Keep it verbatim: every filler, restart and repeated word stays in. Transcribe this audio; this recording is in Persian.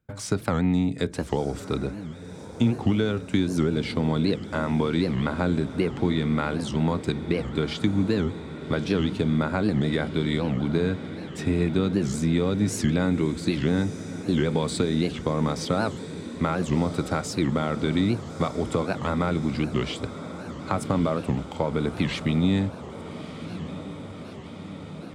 عکس فنی اتفاق افتاده. این کولر توی زول شمالی انباری محل دپوی ملزومات بهداشتی بوده و جایی که محل نگهداری آن بوده تعداد زیادی سیلندر اکسیژن، لباسای یک بار مصرف، ملزومات تصویر برداری و اتاق عمل وجود داشته. حتما براتون قابل پیش بینیه